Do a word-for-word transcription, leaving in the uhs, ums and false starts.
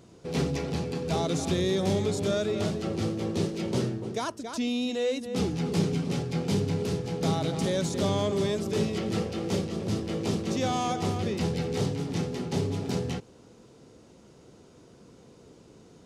Gotta stay home and study. Got the teenage blues. Got a test on Wednesday. Geography.